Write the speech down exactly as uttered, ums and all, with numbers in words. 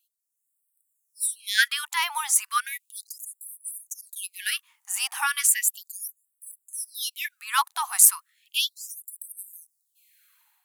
মা দেউতাই মোৰ জীৱনৰ কৰিবলৈ যি ধৰণে চেষ্টা কৰে মই বিৰক্ত হৈছো।